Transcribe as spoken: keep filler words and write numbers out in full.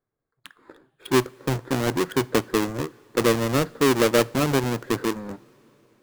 Wśród funkcjonariuszy stacyjnych podobno nastrój dla władz nader nieprzychylny.